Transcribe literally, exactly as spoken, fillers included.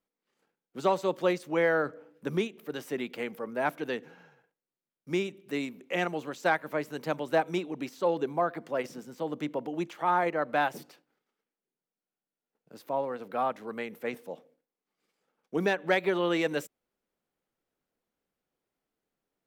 It was also a place where the meat for the city came from. After the meat, the animals were sacrificed in the temples, that meat would be sold in marketplaces and sold to people. But we tried our best as followers of God to remain faithful. We met regularly in the